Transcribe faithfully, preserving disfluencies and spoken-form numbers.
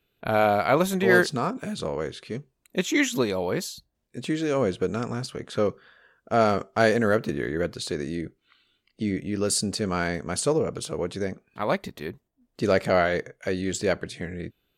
Uh, I listened to well, your... it's not as always, Q. It's usually always. It's usually always, but not last week. So uh, I interrupted you. You're about to say that you you you listened to my, my solo episode. What'd you think? I liked it, dude. Do you like how I, I used the opportunity